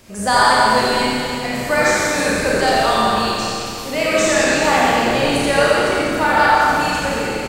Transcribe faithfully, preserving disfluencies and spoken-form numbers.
Exotic women and fresh food cooked up on the beach. They were showing you how to make any dough and take the part off the beach with you.